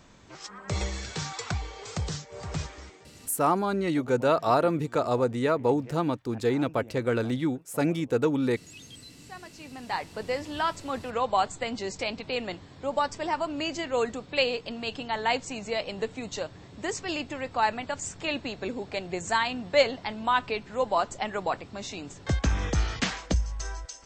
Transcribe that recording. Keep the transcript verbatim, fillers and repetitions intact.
ಸಾಮಾನ್ಯ ಯುಗದ ಆರಂಭಿಕ ಅವಧಿಯ ಬೌದ್ಧ ಮತ್ತು ಜೈನ ಪಠ್ಯಗಳಲ್ಲಿಯೂ ಸಂಗೀತದ ಉಲ್ಲೇಖ. Some achievement that, but there's lots more to robots than just entertainment. Robots will have a major role to play in making our lives easier in the future. This will lead to requirement of skilled people who can design, build and market robots and robotic machines.